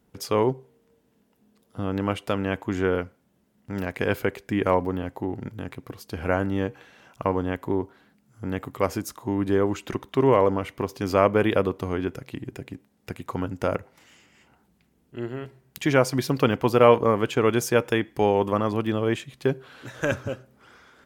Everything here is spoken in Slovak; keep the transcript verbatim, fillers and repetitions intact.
hercov. Nemáš tam nejakú, že nejaké efekty alebo nejakú, nejaké proste hranie alebo nejakú, nejakú klasickú dejovú štruktúru, ale máš proste zábery a do toho ide taký, taký, taký komentár. Mhm. Čiže asi by som to nepozeral večer o desiatej po dvanásťhodinovej šichte.